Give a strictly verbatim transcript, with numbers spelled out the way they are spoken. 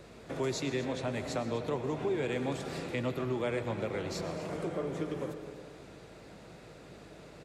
Pues iremos anexando otros grupos y veremos en otros lugares donde realizarlo.